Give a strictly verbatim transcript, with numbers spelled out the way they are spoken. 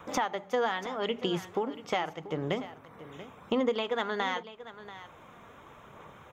ചതച്ചതാണ് ഒരു ടീസ്പൂൺ ചേർത്തിട്ടുണ്ട്. ഇനി ഇതിലേക്ക് നമ്മൾ